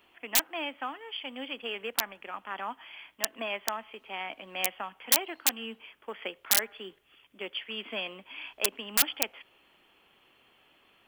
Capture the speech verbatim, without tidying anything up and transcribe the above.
Notre maison, là, chez nous, j'ai été élevée par mes grands-parents. Notre maison, c'était une maison très reconnue pour ses parties de cuisine. Et puis moi, j'étais